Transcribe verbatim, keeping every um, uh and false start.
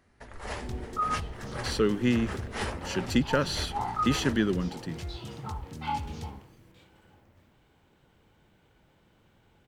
So he should teach us. He should be the one to teach us.